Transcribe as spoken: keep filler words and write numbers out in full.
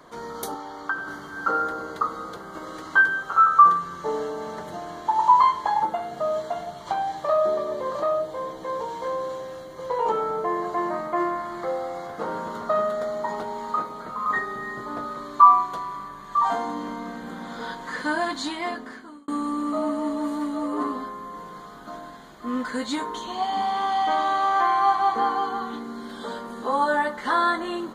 Could you cool? Could you care for a cunning